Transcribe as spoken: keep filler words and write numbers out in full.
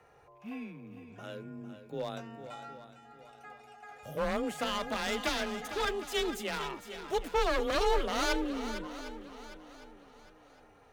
玉门关。黄沙百战穿金甲，不破楼兰。